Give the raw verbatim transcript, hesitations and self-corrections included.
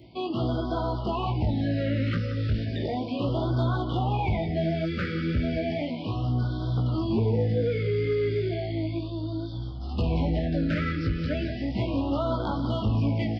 Places in the world, I'm looking